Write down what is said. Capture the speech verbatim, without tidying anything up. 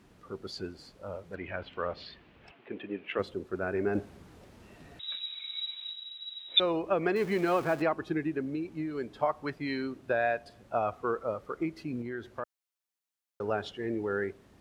purposes uh, that he has for us. Continue to trust him for that. Amen. So uh, many of you know I've had the opportunity to meet you and talk with you that uh, for uh, for eighteen years prior to last January,